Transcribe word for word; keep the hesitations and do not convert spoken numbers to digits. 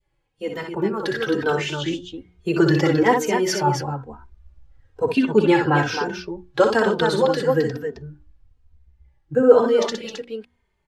Jednak pomimo tych trudności jego determinacja nie słabła. Po kilku dniach marszu dotarł do Złotych Wydm. Były one jeszcze piękniejsze